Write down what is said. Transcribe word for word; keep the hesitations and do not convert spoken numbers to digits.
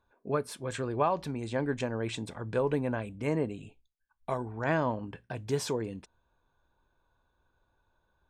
what's what's really wild to me is younger generations are building an identity around a disorientation.